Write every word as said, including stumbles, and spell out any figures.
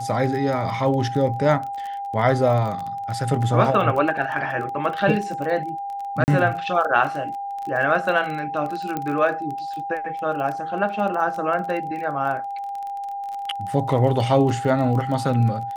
بس عايز ايه احوش كده وبتاع، وعايز أ- اسافر خلاص، بصراحه. طب انا بقول لك على حاجه حلوه. طب ما تخلي السفريه دي مثلا في شهر العسل. يعني مثلا انت هتصرف دلوقتي وتصرف تاني في شهر العسل، خليها في شهر العسل ولا انت ايه الدنيا معاك؟ بفكر برضه احوش فعلا ونروح مثلا